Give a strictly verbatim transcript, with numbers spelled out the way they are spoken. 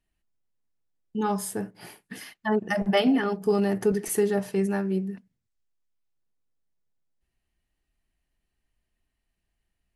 Nossa, é é bem amplo, né? Tudo que você já fez na vida.